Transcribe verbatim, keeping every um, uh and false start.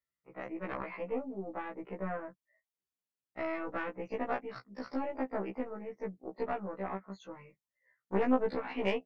تقريبًا أول حاجة، وبعد كده آآ وبعد كده بقى بيخ بتختار أنت التوقيت المناسب وبتبقى المواضيع أرخص شوية، ولمّا بتروح هناك